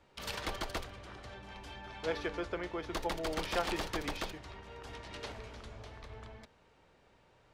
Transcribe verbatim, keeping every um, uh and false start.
Last of Us também conhecido como Uncharted triste.